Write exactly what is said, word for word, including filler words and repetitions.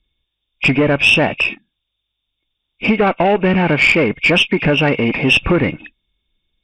to get upset. He got all bent out of shape just because I ate his pudding.